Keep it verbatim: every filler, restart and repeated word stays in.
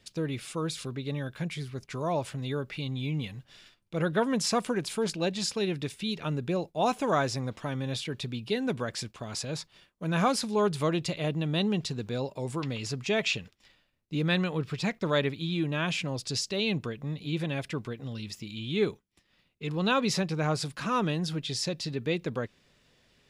thirty-first for beginning her country's withdrawal from the European Union. But her government suffered its first legislative defeat on the bill authorizing the Prime Minister to begin the Brexit process when the House of Lords voted to add an amendment to the bill over May's objection. The amendment would protect the right of E U nationals to stay in Britain even after Britain leaves the E U. It will now be sent to the House of Commons, which is set to debate the Brexit.